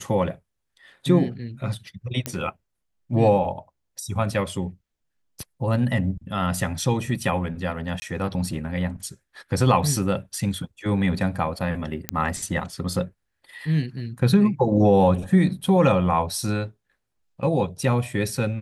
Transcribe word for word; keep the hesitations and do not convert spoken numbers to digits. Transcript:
错了。就嗯嗯呃，举个例子啊，嗯我喜欢教书，我很 en 啊、享受去教人家，人家学到东西那个样子。可是老师嗯的薪水就没有这样高，在马来马来西亚是不是？嗯嗯，可是如对，果我去做了老师，而我教学生